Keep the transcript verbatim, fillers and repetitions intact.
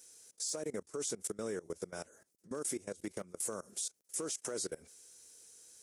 Citing a person familiar with the matter, Murphy has become the firm's first president.